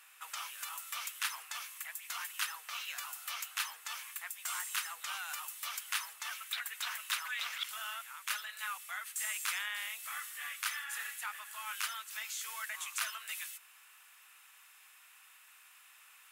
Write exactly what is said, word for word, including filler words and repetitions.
Everybody know me. Everybody know love. Everybody know me in the club. Yelling out birthday gang. Birthday gang. To the top of our lungs, make sure that you tell them niggas.